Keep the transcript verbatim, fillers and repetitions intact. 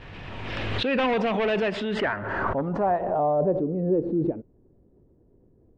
所以当我再回来再思想，我们在呃在主面前在思想。